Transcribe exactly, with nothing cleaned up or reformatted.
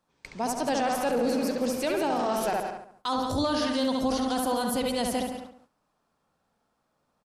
Басқа да жарыстарда өзімізді көрсетеміз, Алла қаласа. Ал қола жүлдені қоржынға салған Сабина Сәрсен